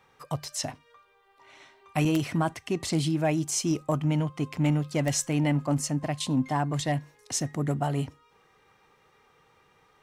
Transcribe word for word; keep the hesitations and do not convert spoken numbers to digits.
k otce. A jejich matky, přežívající od minuty k minutě ve stejném koncentračním táboře, se podobaly